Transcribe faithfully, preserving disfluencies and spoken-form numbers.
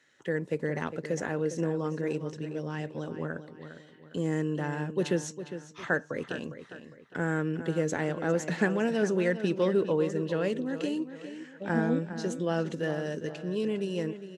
and figure it out because I was no longer able to be reliable at work. And uh, which is heartbreaking um, because I, I was I'm one of those weird people who always enjoyed working, um, just loved the the community and